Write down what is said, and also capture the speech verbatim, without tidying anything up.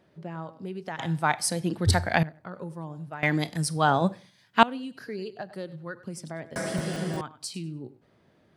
about maybe that environment. So I think we're talking our, our overall environment as well. How do you create a good workplace environment that people want to